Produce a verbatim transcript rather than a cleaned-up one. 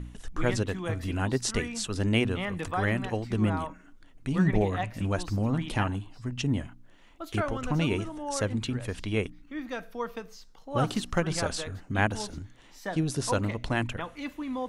The President of the United States was a native of the Grand Old Dominion, being born in Westmoreland County, Virginia, April twenty-eighth, seventeen fifty-eight. Like his predecessor, Madison, he was the son of a planter.